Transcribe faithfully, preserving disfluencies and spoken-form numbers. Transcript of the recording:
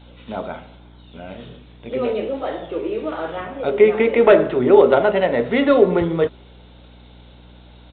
nào cả. Đấy. Nhưng cái mà những cái bệnh chủ yếu ở rắn thì à, cái cái cái bệnh chủ yếu ở rắn là thế này này. Ví dụ mình mà